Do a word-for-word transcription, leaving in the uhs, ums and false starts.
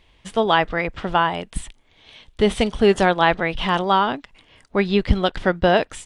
the library provides. This includes our library catalog, where you can look for books